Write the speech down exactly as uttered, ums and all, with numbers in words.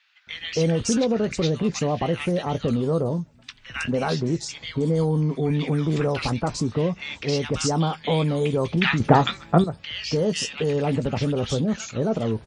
En el siglo dos después de Cristo aparece Artemidoro de Valdis, tiene un, un, un libro fantástico eh, que se llama Oneirocrítica, que es eh, la interpretación de los sueños, ¿eh? La traducción.